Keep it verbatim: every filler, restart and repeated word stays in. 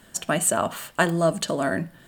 myself. I love to learn.